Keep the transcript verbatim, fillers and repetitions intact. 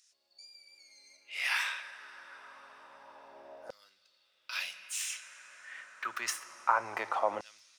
Ja. Und eins. Du bist angekommen.